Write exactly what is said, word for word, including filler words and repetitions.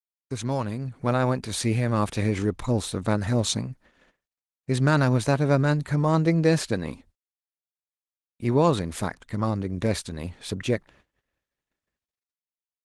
This morning, when I went to see him after his repulse of Van Helsing, his manner was that of a man commanding destiny. He was, in fact, commanding destiny, subject